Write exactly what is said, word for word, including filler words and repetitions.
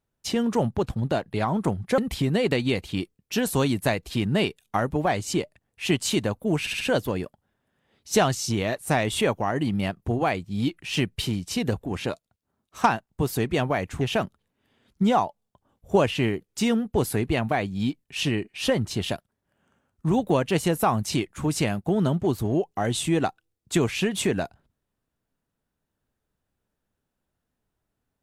轻重不同的两种症。体内的液体之所以在体内而不外泄，是气的固摄作用。像血在血管里面不外移，是脾气的固摄；汗不随便外出，盛；尿或是精不随便外移，是肾气盛。如果这些脏器出现功能不足而虚了，就失去了